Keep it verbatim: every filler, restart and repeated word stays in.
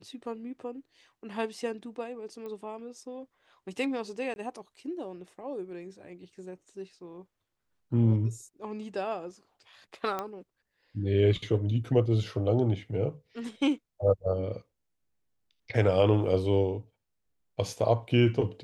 Zypern, Mypern und ein halbes Jahr in Dubai, weil es immer so warm ist, so. Und ich denke mir auch so, Digga, der hat auch Kinder und eine Frau übrigens eigentlich gesetzlich, so. Aber Hm. ist auch nie da, also, keine Ahnung. Nee, ich glaube, um die kümmert er sich schon lange nicht mehr. Äh, keine Ahnung, also was da abgeht, ob